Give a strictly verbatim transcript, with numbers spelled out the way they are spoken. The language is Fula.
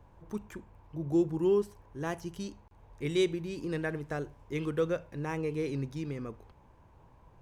puccu ngu goobu rose laaciki e leeɓi ɗi ina darmital e ngu doga nangue gue ina jiime maggu